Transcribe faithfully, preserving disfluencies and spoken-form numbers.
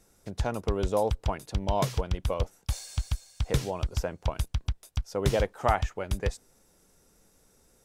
and turn up a resolve point to mark when they both hit one at the same point. So we get a crash when this